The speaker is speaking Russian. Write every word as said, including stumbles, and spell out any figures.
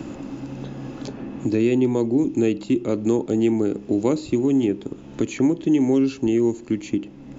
да я не могу найти одно аниме у вас его нету почему ты не можешь мне его включить